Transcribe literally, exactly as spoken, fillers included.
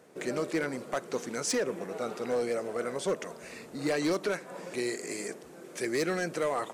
que no tienen impacto financiero, por lo tanto no debiéramos ver a nosotros. Y hay otras que eh, se vieron en trabajo